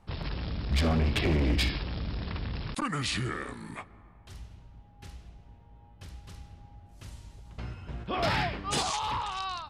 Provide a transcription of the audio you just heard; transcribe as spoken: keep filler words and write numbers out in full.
Johnny Cage. Finish him!